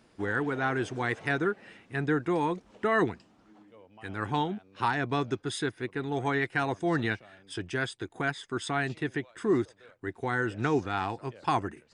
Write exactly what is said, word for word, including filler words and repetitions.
where without his wife Heather and their dog Darwin. And their home, high above the Pacific in La Jolla, California, suggests the quest for scientific truth requires no vow of poverty.